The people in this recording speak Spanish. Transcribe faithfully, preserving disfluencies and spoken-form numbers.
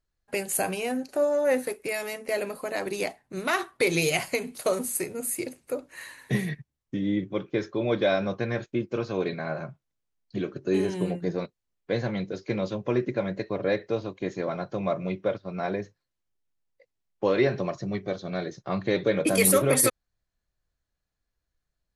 pensamiento, efectivamente a lo mejor habría más peleas entonces, ¿no es cierto? Sí, porque es como ya no tener filtro sobre nada. Y lo que tú dices, como que Mm, son pensamientos que no son políticamente correctos o que se van a tomar muy personales, podrían tomarse muy personales. Aunque, bueno, y que también yo son creo que personas